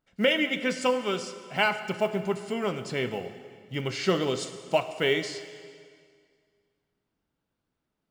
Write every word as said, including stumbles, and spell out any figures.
Maybe because some of us have to fucking put food on the table, you sugarless fuckface.